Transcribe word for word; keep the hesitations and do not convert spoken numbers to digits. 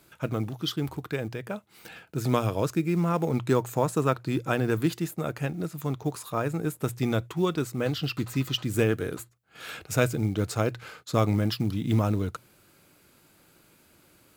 hat man ein Buch geschrieben, Cook der Entdecker, das ich mal herausgegeben habe. Und Georg Forster sagt, die, eine der wichtigsten Erkenntnisse von Cooks Reisen ist, dass die Natur des Menschen spezifisch dieselbe ist. Das heißt, in der Zeit sagen Menschen wie Immanuel